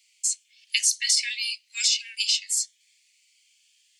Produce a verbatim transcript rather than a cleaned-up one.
especially washing dishes.